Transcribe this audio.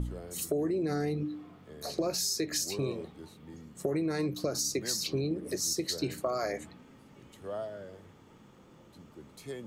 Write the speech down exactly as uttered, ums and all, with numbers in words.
forty-nine plus sixteen. forty-nine plus sixteen is sixty-five. Try to continue.